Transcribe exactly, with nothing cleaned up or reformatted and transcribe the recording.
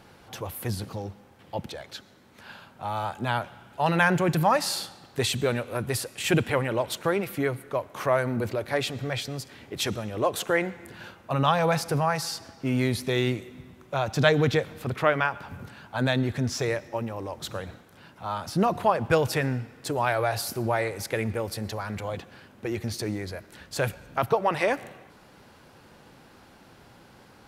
to a physical object. Uh, now, on an Android device, this should, be on your, uh, this should appear on your lock screen. If you've got Chrome with location permissions, it should be on your lock screen. On an iOS device, you use the uh, Today widget for the Chrome app, and then you can see it on your lock screen. Uh, so not quite built in to iOS the way it's getting built into Android, but you can still use it. So if, I've got one here.